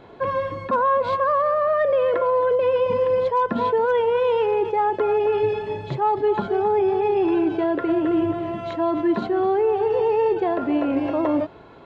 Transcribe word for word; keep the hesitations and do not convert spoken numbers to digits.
সব সয়ে যাবে, সব সয়ে যাবে।